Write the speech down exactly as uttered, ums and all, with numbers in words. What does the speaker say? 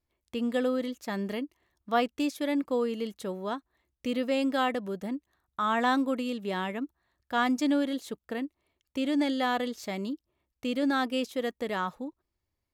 തിങ്കളൂരിൽ ചന്ദ്രൻ, വൈത്തീശ്വരൻ കോയിലിൽ ചൊവ്വ, തിരുവേങ്കാട് ബുധൻ, ആളാങ്കുടിയിൽ വ്യാഴം, കാഞ്ചനൂരിൽ ശുക്രൻ, തിരുനെല്ലാറിൽ ശനി, തിരുനാഗേശ്വരത്ത് രാഹു